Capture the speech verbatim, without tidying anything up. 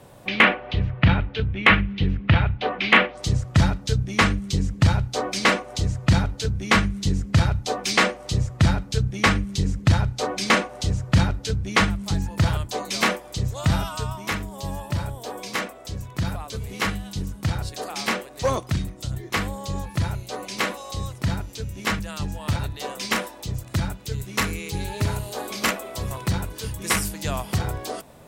It's got to be, it's got to be, it's got to be, it's got to be, it's got to be, it's got to be, it's got to be, it's got to be, it's got to be, it's got to be, it's got to be, it's got to be, it's got to be, it's got to be, fuck.